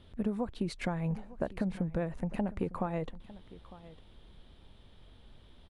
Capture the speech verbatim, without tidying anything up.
but of what use trying? That comes from birth and cannot be acquired.